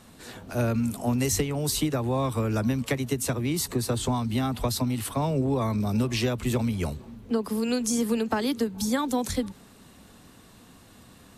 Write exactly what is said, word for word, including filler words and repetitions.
Euh, en essayant aussi d'avoir la même qualité de service, que ça soit un bien à trois cent mille francs ou un, un objet à plusieurs millions. Donc vous nous, disiez, vous nous parliez de biens d'entrée de